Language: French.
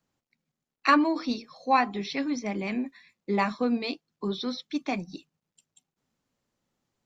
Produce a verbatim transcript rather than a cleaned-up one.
Amaury, roi de Jérusalem, la remet aux Hospitaliers.